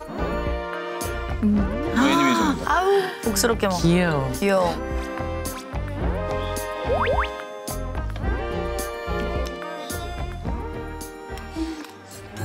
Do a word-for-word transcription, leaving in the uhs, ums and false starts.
음. 애니메이션이죠. 아우 복스럽게 먹어. 귀여워. 귀여워.